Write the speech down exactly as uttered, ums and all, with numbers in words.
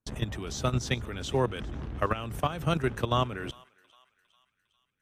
into a sun-synchronous orbit around five hundred kilometers